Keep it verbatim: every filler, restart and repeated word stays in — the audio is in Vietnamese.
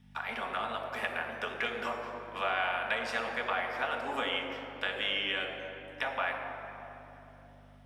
Phải rồi, nó là một cái hình ảnh tượng trưng thôi. Và đây sẽ là một cái bài khá là thú vị, tại vì các bạn